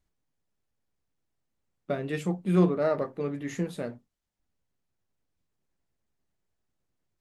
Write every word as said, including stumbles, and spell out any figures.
Bence çok güzel olur ha. Bak bunu bir düşün sen.